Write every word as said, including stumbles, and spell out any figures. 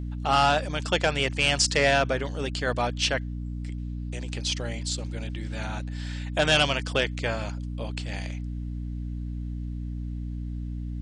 Uh, I'm going to click on the Advanced tab. I don't really care about check any constraints, so I'm going to do that. And then I'm going to click uh, OK.